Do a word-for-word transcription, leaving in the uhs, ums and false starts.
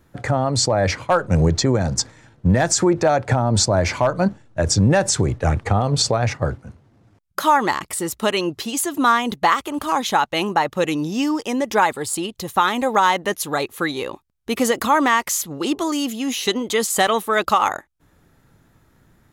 com slash Hartman with two N's. netsuite.com slash Hartman. That's netsuite.com slash Hartman. CarMax is putting peace of mind back in car shopping by putting you in the driver's seat to find a ride that's right for you. Because at CarMax, we believe you shouldn't just settle for a car.